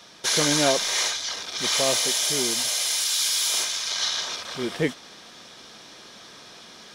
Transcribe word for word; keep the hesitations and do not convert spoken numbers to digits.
Coming up the plastic tube. Does it take